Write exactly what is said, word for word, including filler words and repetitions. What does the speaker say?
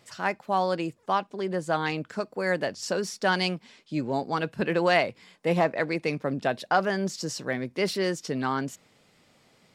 It's high quality, thoughtfully designed cookware that's so stunning you won't want to put it away. They have everything from Dutch ovens to ceramic dishes to non